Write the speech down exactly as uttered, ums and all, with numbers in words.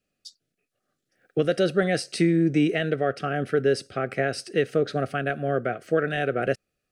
Well, that does bring us to the end of our time for this podcast. If folks want to find out more about Fortinet, about